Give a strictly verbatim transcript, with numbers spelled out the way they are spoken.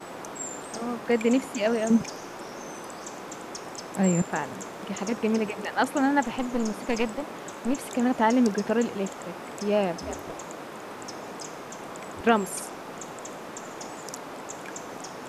اه بجد نفسي قوي قوي. ايوه فعلا، دي حاجات جميله جدا، اصلا انا بحب الموسيقى جدا، ونفسي كمان اتعلم الجيتار الالكتريك، يا بجد. درامز.